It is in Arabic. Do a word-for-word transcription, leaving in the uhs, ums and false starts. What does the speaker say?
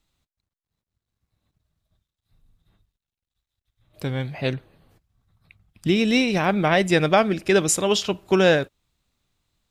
تمام، حلو. ليه ليه يا عم؟ عادي، انا بعمل كده، بس انا بشرب كولا.